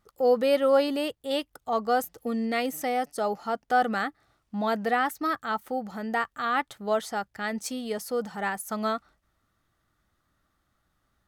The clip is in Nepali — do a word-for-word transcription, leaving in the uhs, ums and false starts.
ओबेरोयले एक अगस्त उन्नाइस सय चौहत्तरमा मद्रासमा आफूभन्दा आठ वर्ष कान्छी यशोधरासँग